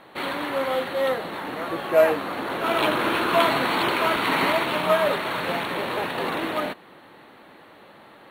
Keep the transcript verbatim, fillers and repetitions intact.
This guy is...